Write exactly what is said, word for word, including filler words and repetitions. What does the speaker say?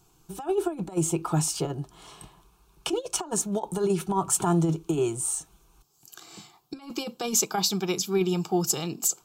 Very, very basic question. Can you tell us what the Leaf Marque standard is? Maybe a basic question, but it's really important.